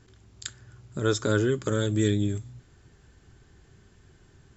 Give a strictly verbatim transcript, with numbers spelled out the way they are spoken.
расскажи про бельгию